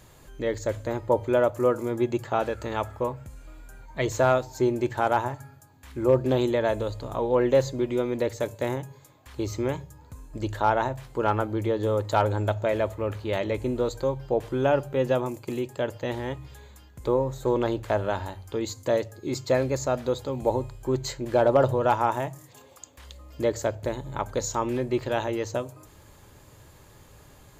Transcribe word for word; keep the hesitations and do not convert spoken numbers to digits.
देख सकते हैं। पॉपुलर अपलोड में भी दिखा देते हैं आपको, ऐसा सीन दिखा रहा है, लोड नहीं ले रहा है दोस्तों। अब ओल्डेस्ट वीडियो में देख सकते हैं कि इसमें दिखा रहा है पुराना वीडियो जो चार घंटा पहले अपलोड किया है। लेकिन दोस्तों पॉपुलर पे जब हम क्लिक करते हैं तो शो नहीं कर रहा है। तो इस इस चैनल के साथ दोस्तों बहुत कुछ गड़बड़ हो रहा है। देख सकते हैं आपके सामने दिख रहा है ये सब।